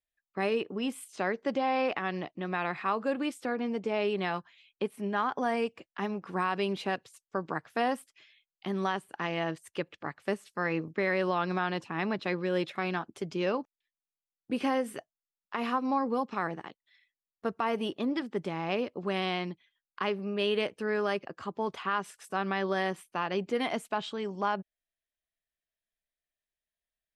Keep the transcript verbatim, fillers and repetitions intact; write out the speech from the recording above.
right? We start the day, and no matter how good we start in the day, you know, it's not like I'm grabbing chips for breakfast unless I have skipped breakfast for a very long amount of time, which I really try not to do because I have more willpower then. But by the end of the day, when I've made it through like a couple tasks on my list that I didn't especially love,